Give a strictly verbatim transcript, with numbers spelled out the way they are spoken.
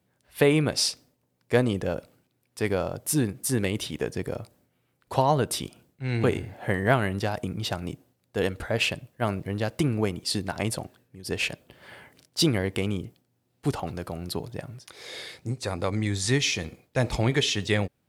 famous 跟你的这个 自, 自媒体的这个 quality、嗯、会很让人家影响你的 impression， 让人家定位你是哪一种 musician， 进而给你不同的工作这样子。你讲到 musician， 但同一个时间